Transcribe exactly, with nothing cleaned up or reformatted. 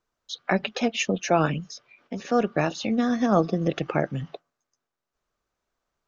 Architectural drawings and photographs are now held in the department.